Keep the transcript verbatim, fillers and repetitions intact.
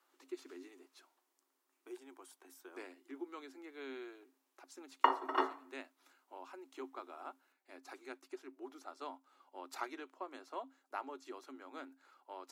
티켓이 매진이 됐죠. 매진이 벌써 됐어요? 네, 일곱 명의 승객을 탑승을 시킨 소개팅인데 어, 한 기업가가 예, 자기가 티켓을 모두 사서 어, 자기를 포함해서 나머지 여섯 명은 어,